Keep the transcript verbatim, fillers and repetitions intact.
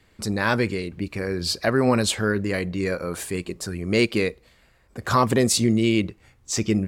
to navigate, because everyone has heard the idea of fake it till you make it. The confidence you need to